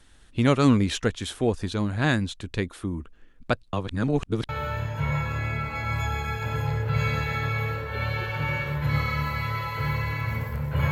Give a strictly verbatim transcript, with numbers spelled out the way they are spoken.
He not only stretches forth his own hands to take food, but of the